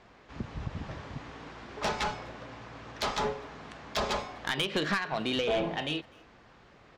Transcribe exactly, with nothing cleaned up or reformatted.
อันนี้คือค่าของดีเลย์อันนี้